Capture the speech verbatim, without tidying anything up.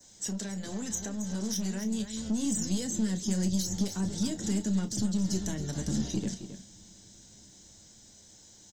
Центральная улица, там обнаружили ранее неизвестные археологические объекты. Это мы обсудим детально в этом эфире.